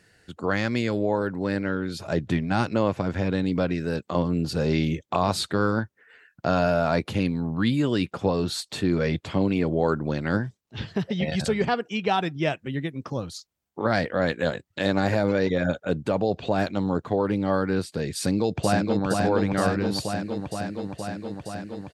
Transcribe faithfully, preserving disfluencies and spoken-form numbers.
Grammy Award winners. I do not know if I've had anybody that owns a Oscar. Uh, I came really close to a Tony Award winner. you, and, so you haven't EGOTed yet, but you're getting close. Right, right, right. And I have a a, a double platinum recording artist, a single platinum single recording platinum, artist, platinum, platinum, platinum, platinum, platinum.